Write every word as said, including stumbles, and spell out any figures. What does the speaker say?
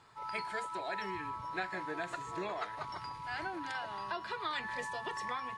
Hey, Crystal, I didn't mean to knock on Vanessa's door. I don't know. Oh, come on, Crystal. What's wrong with